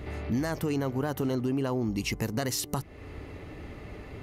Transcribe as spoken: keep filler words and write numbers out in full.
Nato e inaugurato nel duemilaundici per dare spazio